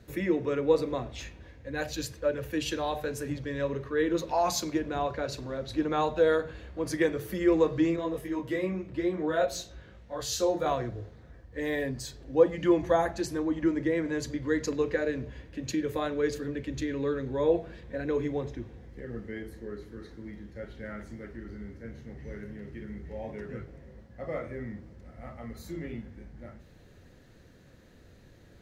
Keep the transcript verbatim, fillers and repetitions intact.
field, but it wasn't much. And that's just an efficient offense that he's been able to create. It was awesome getting Malachi some reps, get him out there. Once again, the feel of being on the field, game game reps are so valuable. And what you do in practice and then what you do in the game, and then it's going to be great to look at it and continue to find ways for him to continue to learn and grow. And I know he wants to. Cameron Bates scored his first collegiate touchdown. It seemed like it was an intentional play to, you know, get him the ball there. But how about him? I'm assuming that not